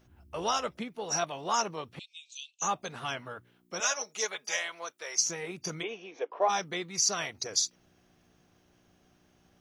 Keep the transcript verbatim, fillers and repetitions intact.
A lot of people have a lot of opinions on Oppenheimer, but I don't give a damn what they say. To me, he's a crybaby scientist.